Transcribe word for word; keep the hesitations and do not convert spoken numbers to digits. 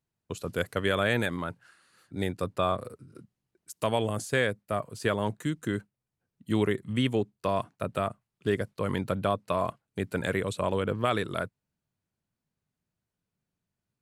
että ehkä vielä enemmän, niin tota, tavallaan se, että siellä on kyky juuri vivuttaa tätä liiketoimintadataa niiden eri osa-alueiden välillä.